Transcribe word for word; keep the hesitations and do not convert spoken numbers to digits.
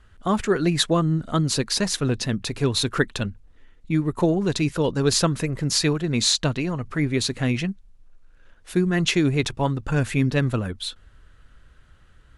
After at least one unsuccessful attempt to kill Sir Crichton, you recall that he thought there was something concealed in his study on a previous occasion? Fu Manchu hit upon the perfumed envelopes.